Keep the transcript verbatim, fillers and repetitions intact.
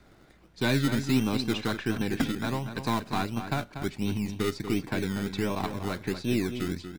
So as you can see, most of the structure is made of sheet metal. It's all a plasma cut, which means basically cutting the material out with electricity, which is